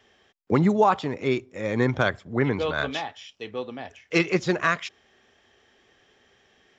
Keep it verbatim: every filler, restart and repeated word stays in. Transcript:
When you watch an a, an Impact women's match, match, they build a match. It, it's an action.